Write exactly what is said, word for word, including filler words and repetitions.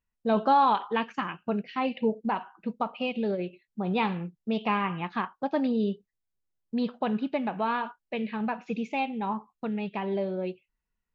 แล้วก็รักษาคนไข้ทุกแบบทุกประเภทเลยเหมือนอย่างอเมริกาอย่างเงี้ยค่ะก็จะมีมีคนที่เป็นแบบว่าเป็นทั้งแบบซิติเซนเนาะคนอเมริกันเลย